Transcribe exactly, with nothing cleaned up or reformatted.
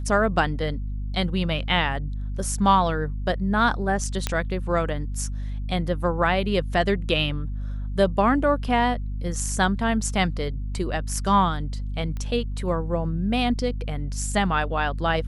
are abundant, and we may add, the smaller but not less destructive rodents, and a variety of feathered game, the barn door cat is sometimes tempted to abscond and take to a romantic and semi-wild life